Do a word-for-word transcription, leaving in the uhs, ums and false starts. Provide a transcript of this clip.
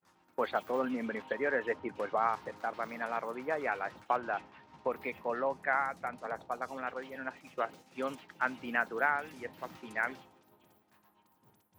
pues a todo el miembro inferior, es decir, pues va a afectar también a la rodilla y a la espalda, porque coloca tanto a la espalda como a la rodilla en una situación antinatural, y esto al final